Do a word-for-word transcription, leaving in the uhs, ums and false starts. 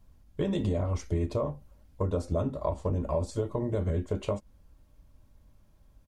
Wenige Jahre später wurde das Land auch von den Auswirkungen der Weltwirtschaft